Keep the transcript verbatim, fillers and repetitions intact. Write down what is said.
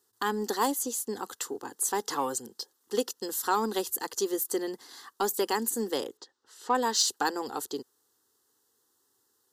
Am dreißigsten Oktober zweitausend blickten Frauenrechtsaktivistinnen aus der ganzen Welt voller Spannung auf den